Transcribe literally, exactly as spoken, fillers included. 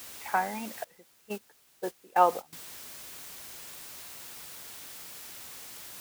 Retiring at his peak was the album.